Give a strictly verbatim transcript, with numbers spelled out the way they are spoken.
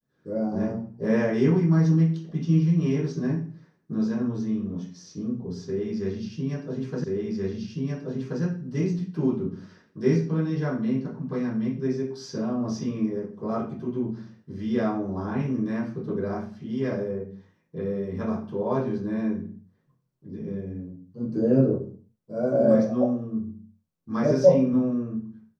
né? Aham. É, eu e mais uma equipe de engenheiros, né? Nós éramos em, acho que cinco ou seis, e a gente tinha, a gente fazia seis, e a gente tinha, a gente fazia desde tudo, desde planejamento, acompanhamento da execução, assim, é claro que tudo via online, né? Fotografia, é, é, relatórios, né? É, Entendo. mas É, não, mas é, assim, não,